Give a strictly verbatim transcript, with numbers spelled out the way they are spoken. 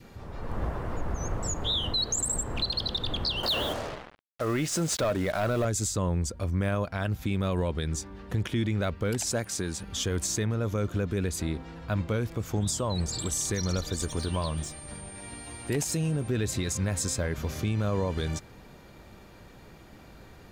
A recent study analyzed the songs of male and female robins, concluding that both sexes showed similar vocal ability and both performed songs with similar physical demands. This singing ability is necessary for female robins